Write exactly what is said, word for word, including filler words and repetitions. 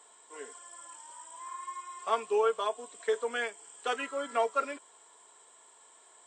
हम दो बापू खेतों में, कभी कोई नौकर नहीं।